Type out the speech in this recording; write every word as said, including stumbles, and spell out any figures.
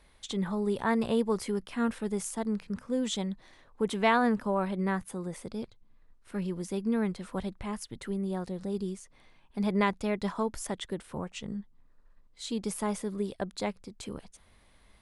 and wholly unable to account for this sudden conclusion, which Valancourt had not solicited, for he was ignorant of what had passed between the elder ladies, and had not dared to hope such good fortune. She decisively objected to it.